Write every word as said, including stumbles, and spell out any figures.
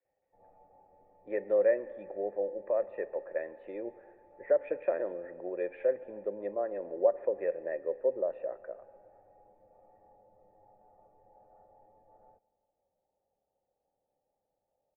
Jednoręki głową uparcie pokręcił, zaprzeczając z góry wszelkim domniemaniom łatwowiernego Podlasiaka.